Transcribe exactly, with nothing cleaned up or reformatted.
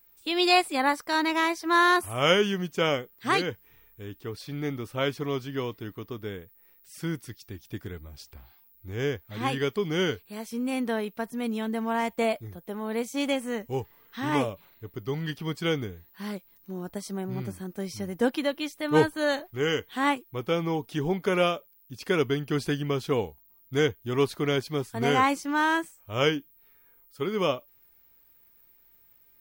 ゆみです。よろしくお願いします。はい、ゆみちゃん、はい、ねえー、今日新年度最初の授業ということでスーツ着てきてくれましたね。ありがとうね、はい、いや新年度一発目に呼んでもらえて、うん、とても嬉しいです。お、はい、今やっぱりどんげ気持ちなんね。はい、もう私も山本さんと一緒でドキドキしてます、うんね、はい、またあの基本から一から勉強していきましょうね。よろしくお願いしますね。お願いします。はい、それでは